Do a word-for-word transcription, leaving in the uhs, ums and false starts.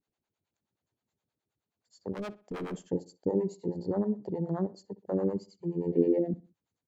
сваты шестой сезон тринадцатая серия